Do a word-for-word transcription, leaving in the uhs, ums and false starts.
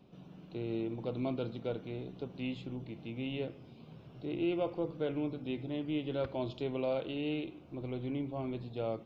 ਤੇ ਮੁਕੱਦਮਾ ਦਰਜ ਕਰਕੇ ਤਫਤੀਸ਼ ਸ਼ੁਰੂ ਕੀਤੀ ਗਈ ਹੈ। ਤੇ ਇਹ ਵੱਖ-ਵੱਖ ਪਹਿਲੂਆਂ ਤੇ ਦੇਖ ਰਹੇ ਵੀ ਇਹ ਜਿਹੜਾ ਕਾਂਸਟੇਬਲ ਆ ਇਹ ਮਤਲਬ ਯੂਨੀਫਾਰਮ ਵਿੱਚ ਜਾ